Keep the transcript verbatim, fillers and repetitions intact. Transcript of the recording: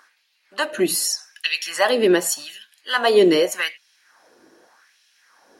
De plus, avec les arrivées massives, la mayonnaise va être